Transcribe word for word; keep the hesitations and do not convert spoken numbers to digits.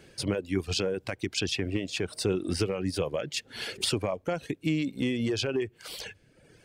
z mediów, że takie przedsięwzięcie chce zrealizować w Suwałkach i jeżeli